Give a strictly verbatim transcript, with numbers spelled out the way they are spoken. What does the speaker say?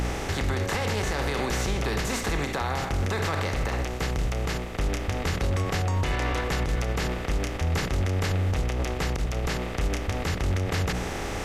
qui peut très bien servir aussi de distributeur de croquettes.